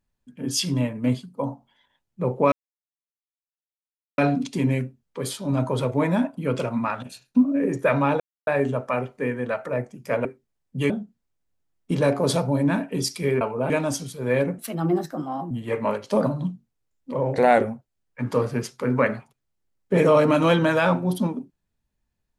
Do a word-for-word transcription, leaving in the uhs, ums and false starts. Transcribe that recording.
el cine en México, lo cual tiene pues una cosa buena y otra mala. Esta mala es la parte de la práctica. Y la cosa buena es que van a suceder fenómenos como Guillermo del Toro, ¿no? O, Claro. entonces, pues bueno. Pero Emanuel, me da gusto